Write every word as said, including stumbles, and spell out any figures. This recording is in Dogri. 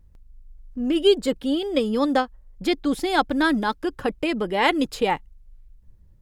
मिगी जकीन नेईं होंदा जे तुसें अपना नक्क खट्टे बगैर निच्छेआ ऐ।